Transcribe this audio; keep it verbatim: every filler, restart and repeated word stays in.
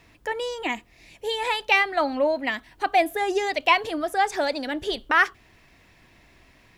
ก็นี่ไงพี่ให้แก้มลงรูปนะพอเป็นเสื้อยืดแต่แก้มพิมพ์ว่าเสื้อเชิ้ตอย่างนี้มันผิดปะ